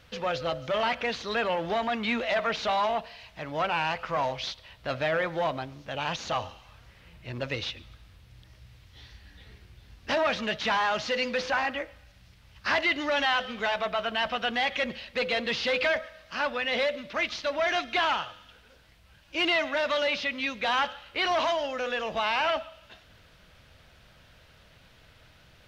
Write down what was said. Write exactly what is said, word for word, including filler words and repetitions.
was the blackest little woman you ever saw, and one eye crossed the very woman that I saw in the vision. There wasn't a child sitting beside her. I didn't run out and grab her by the nape of the neck and begin to shake her. I went ahead and preached the Word of God. Any revelation you got, it'll hold a little while.